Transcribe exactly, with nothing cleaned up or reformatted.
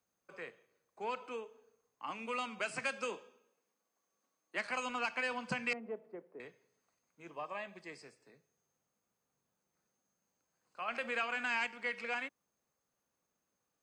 court అంగుళం బెసగద్దు, ఎక్కడదున్నది అక్కడే ఉంచండి అని చెప్పి చెప్తే మీరు బదలాయింపు చేసేస్తే, కాబట్టి మీరు ఎవరైనా అడ్వకేట్లు కానీ